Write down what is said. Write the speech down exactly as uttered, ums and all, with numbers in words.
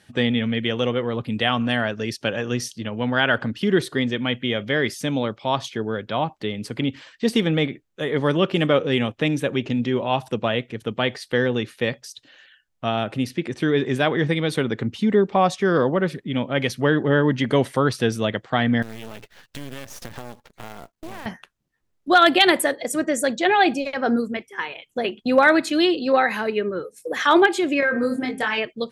then, you know, maybe a little bit we're looking down there at least, but at least, you know, when we're at our computer screens, it might be a very similar posture we're adopting. So can you just even make, if we're looking about, you know, things that we can do off the bike, if the bike's fairly fixed, uh, can you speak it through? Is that what you're thinking about, sort of the computer posture, or what if, you know, I guess where, where would you go first as like a primary, like do this to help? Uh, yeah. Well, again, it's a, it's with this like general idea of a movement diet. Like you are what you eat, you are how you move. How much of your movement diet look